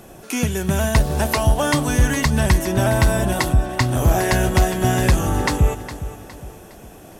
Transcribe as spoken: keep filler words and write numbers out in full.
Kill a man, and from when we reach ninety-nine, now I am I my own.